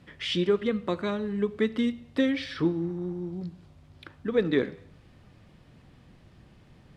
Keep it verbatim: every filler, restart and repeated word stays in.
Chiro bien paga le petit chou. Le vendeur.